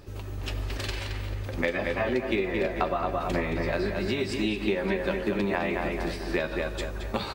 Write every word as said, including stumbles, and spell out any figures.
मेरा ख्याल है कि अब अब हमें इजाजत दीजिए, इसलिए कि हमें तकरीबन यहाँ एक हफ्ते से ज्यादा